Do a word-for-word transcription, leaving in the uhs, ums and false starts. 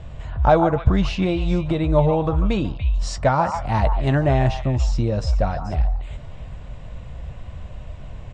I would appreciate you getting a hold of me, Scott at international c s dot net.